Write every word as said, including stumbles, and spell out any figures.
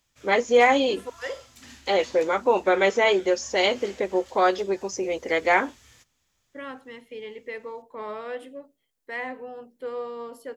Mas e aí? Foi? É, foi uma bomba. Mas e aí, deu certo? Ele pegou o código e conseguiu entregar? Pronto, minha filha, ele pegou o código, perguntou se eu